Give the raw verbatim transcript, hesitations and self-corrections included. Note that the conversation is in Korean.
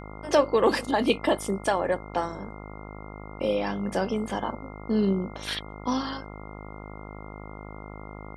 적으로 가니까 진짜 어렵다. 외향적인 사람. 음. 아,